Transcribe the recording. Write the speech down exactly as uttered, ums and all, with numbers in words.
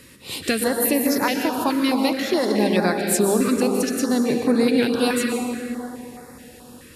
Da setzt er sich einfach von mir weg hier in der Redaktion und setzt sich zu dem Kollegen Andreas